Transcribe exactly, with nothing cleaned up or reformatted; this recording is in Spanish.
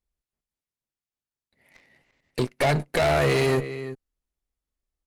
El canca es